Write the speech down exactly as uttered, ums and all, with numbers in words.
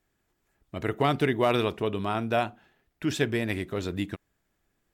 Ma per quanto riguarda la tua domanda, tu sai bene che cosa dicono